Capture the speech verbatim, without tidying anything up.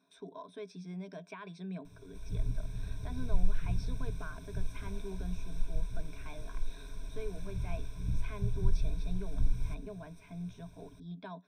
处哦，所以其实那个家里是没有隔间的。但是呢，我还是会把这个餐桌跟书桌分开来，所以我会在餐桌前先用完餐，用完餐之后移到